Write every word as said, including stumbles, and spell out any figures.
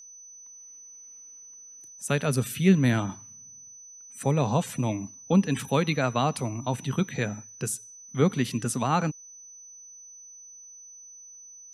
Seid also vielmehr voller Hoffnung und in freudiger Erwartung auf die Rückkehr des wirklichen, des wahren